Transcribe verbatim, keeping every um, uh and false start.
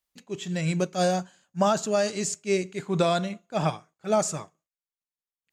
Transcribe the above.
کچھ نہیں بتایا ماں سوائے اس کے کہ خدا نے کہا۔ خلاصہ